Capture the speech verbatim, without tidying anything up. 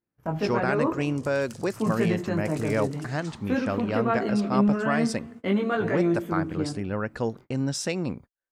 Jordana Greenberg with Maria Demeglio and Michelle Younger as Harper Thrasing, with the fabulously lyrical In the Singing,